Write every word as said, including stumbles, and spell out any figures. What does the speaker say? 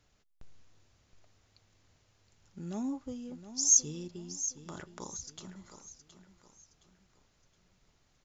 новые серии барбоскиных